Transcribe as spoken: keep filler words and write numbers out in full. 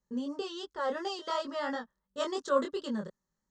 നിന്റെ ഈ കരുണയില്ലായ്മയാണ് എന്നെ ചൊടിപ്പിക്കുന്നത്.